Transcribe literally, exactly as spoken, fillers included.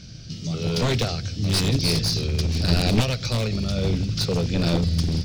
Uh, Very dark. Yes. Yes. Uh, uh, not a Kylie Minogue sort of, you know,